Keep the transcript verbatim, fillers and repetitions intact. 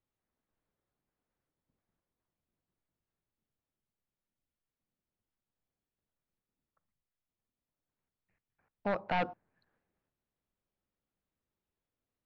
어, 나,